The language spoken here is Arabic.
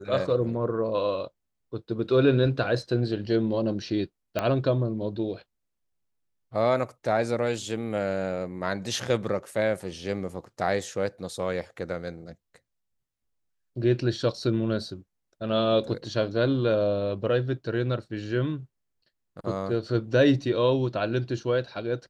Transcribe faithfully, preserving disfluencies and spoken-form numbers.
آخر لا. مرة كنت بتقول إن أنت عايز تنزل جيم وأنا مشيت. تعال نكمل الموضوع. اه انا كنت عايز اروح الجيم، آه، ما عنديش خبرة كفاية في الجيم، فكنت عايز شوية نصايح كده منك. جيت للشخص المناسب. أنا كنت شغال برايفت ترينر في الجيم. كنت اه. في بدايتي اه واتعلمت شوية حاجات